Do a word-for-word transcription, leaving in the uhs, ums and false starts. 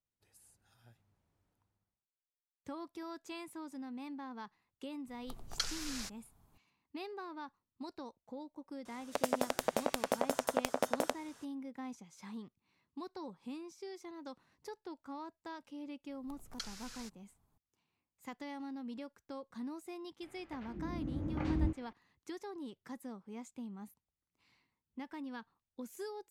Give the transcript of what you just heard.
です。はい、東京チェーンソーズのメンバーは現在しちにんです。メンバーは元広告代理店や元外資系コンサルティング会社社員、元編集者などちょっと変わった経歴を持つ方ばかりです。里山の魅力と可能性に気づいた若い林業家たちは徐々に数を増やしています。中にはお酢を